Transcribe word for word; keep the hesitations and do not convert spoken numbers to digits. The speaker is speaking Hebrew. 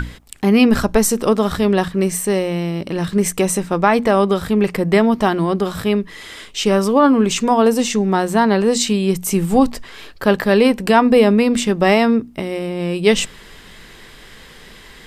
אני מחפשת עוד דרכים להכניס, להכניס כסף הביתה, עוד דרכים לקדם אותנו, עוד דרכים שיעזרו לנו לשמור על איזשהו מאזן, על איזושהי יציבות כלכלית, גם בימים שבהם אה, יש...